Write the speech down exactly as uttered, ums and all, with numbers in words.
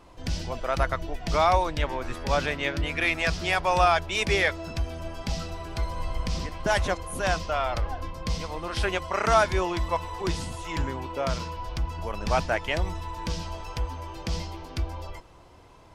Контратака Кукгау. Не было здесь положения вне игры. Нет, не было. Бибик. Передача в центр. Не было нарушения правил. И какой сильный удар. Горный в атаке.